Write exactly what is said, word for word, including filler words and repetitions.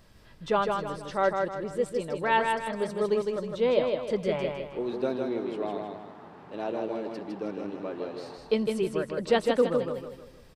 Johnson was charged with resisting arrest and was released from jail today. What was done to me was wrong, and I don't want it to be done to anybody else. In Seabrook, Jessica Williams.